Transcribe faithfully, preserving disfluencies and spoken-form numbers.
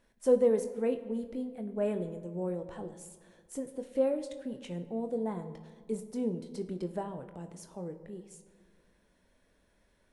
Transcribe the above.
So there is great weeping and wailing in the royal palace, since the fairest creature in all the land is doomed to be devoured by this horrid beast.